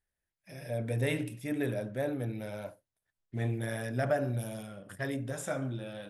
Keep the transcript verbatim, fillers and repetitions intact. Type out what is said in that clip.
آه، بدايل كتير للألبان، من آه، من آه، لبن آه، خالي الدسم،